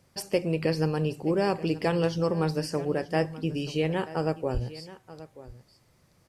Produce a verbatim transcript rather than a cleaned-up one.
Les tècniques de manicura aplicant les normes de seguretat i d'higiene adequades.